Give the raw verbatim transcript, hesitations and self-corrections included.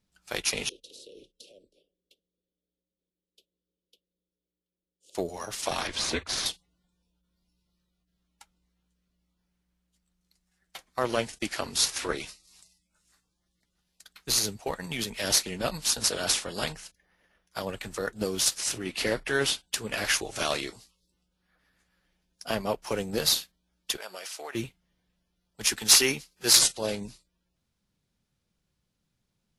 If I change it to say temp four, five, six, our length becomes three. This is important using ASCII enum since it asks for length. I want to convert those three characters to an actual value. I'm outputting this to M I forty, which you can see this is displaying